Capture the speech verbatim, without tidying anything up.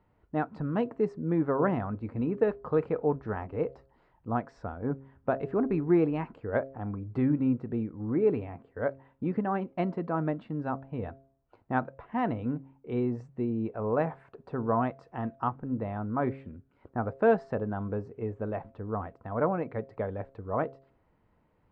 Now, to make this move around, you can either click it or drag it, like so, but if you want to be really accurate, and we do need to be really accurate, you can enter dimensions up here. Now, the panning is the left to right and up and down motion. Now, the first set of numbers is the left to right. Now, I don't want it to go left to right.